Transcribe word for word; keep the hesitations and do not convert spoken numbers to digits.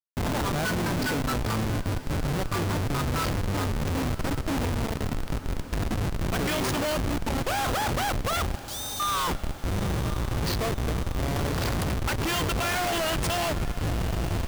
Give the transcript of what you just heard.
I killed the barrel, that's all!